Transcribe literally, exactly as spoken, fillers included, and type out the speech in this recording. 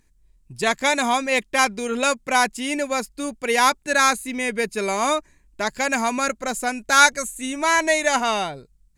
जखन हम एकटा दुर्लभ प्राचीन वस्तु पर्याप्त राशिमे बेचलहुँ तखन हमर प्रसन्नताक सीमा नहि रहल।